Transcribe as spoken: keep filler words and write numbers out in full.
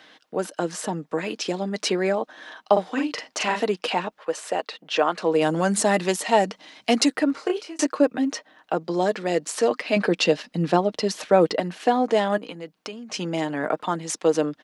was of some bright yellow material. A white taffety cap was set jauntily on one side of his head, and to complete his equipment, a blood-red silk handkerchief enveloped his throat and fell down in a dainty manner upon his bosom.